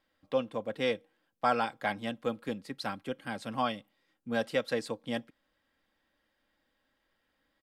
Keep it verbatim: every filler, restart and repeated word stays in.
ต้นทั่วประเทศปาละการเรียนเพิ่มขึ้น สิบสามจุดห้า ส่วนร้อยเมื่อเทียบใส่ศกเรียน